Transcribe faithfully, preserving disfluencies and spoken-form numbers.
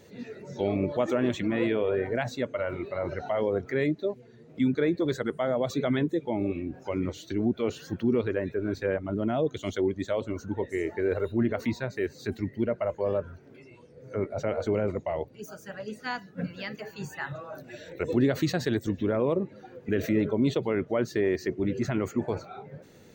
con cuatro años y medio de gracia para el, para el repago del crédito, y un crédito que se repaga básicamente con, con los tributos futuros de la Intendencia de Maldonado, que son securitizados en un flujo que, que desde República Fisa se, se estructura para poder dar, asegurar el repago. Eso se realiza mediante Fisa. República Fisa es el estructurador del fideicomiso por el cual se securitizan los flujos